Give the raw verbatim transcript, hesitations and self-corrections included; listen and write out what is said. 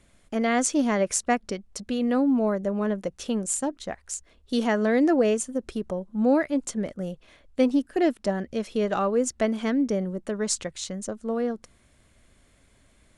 And as he had expected to be no more than one of the king's subjects, he had learned the ways of the people more intimately than he could have done if he had always been hemmed in with the restrictions of loyalty.